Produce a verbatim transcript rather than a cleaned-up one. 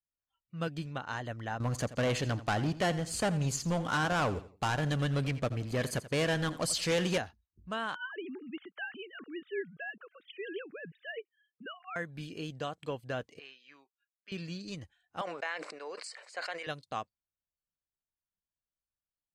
Maging maalam lamang sa presyo ng palitan sa mismong araw para naman maging pamilyar sa pera ng Australia. Maaari mong bisitahin ang Reserve Bank of Australia website na r b a dot gov dot a u. Piliin ang banknotes sa kanilang top